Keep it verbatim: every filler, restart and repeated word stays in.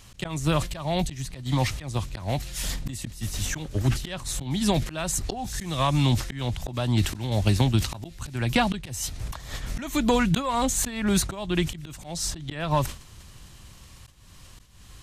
quinze heures quarante et jusqu'à dimanche quinze heures quarante. Des substitutions routières sont mises en place. Aucune rame non plus entre Aubagne et Toulon en raison de travaux près de la gare de Cassis. Le football deux un, c'est le score de l'équipe de France hier.